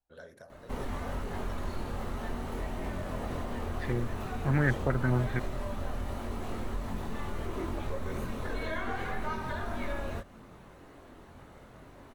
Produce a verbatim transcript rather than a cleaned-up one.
la guitarra. Sí, es muy fuerte en música.